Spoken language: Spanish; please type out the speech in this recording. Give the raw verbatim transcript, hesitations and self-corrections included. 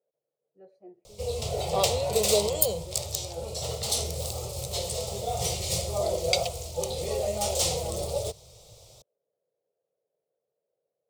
Los sencillos de Ah, Benjamin.